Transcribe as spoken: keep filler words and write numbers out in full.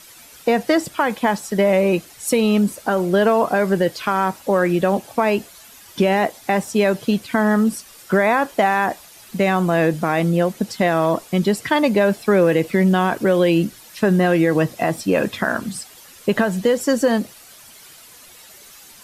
If this podcast today seems a little over the top or you don't quite get S E O key terms, grab that download by Neil Patel and just kind of go through it if you're not really familiar with S E O terms, because this isn't